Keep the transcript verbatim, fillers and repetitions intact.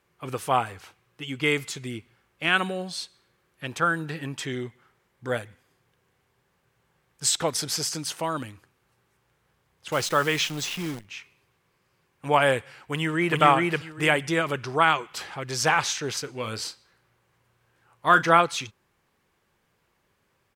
of the five that you gave to the animals and turned into bread. This is called subsistence farming. That's why starvation was huge. And why when you read, when about, you read about the idea of a drought, how disastrous it was. Our droughts, you